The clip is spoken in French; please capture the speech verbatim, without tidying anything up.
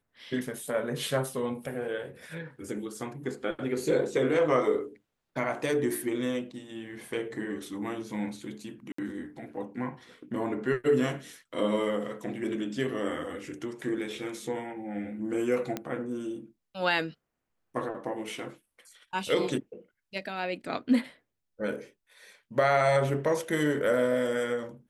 Oui, c'est ça. Les chats sont très égocentriques, c'est-à-dire que c'est c'est leur euh, caractère de félin qui fait que souvent ils ont ce type de comportement, mais on ne peut rien. Euh, comme tu viens de le dire, euh, je trouve que les chiens sont meilleure compagnie Ouais, par rapport aux chats. ah, je suis Ok, d'accord avec toi. ouais. Bah, je pense que euh,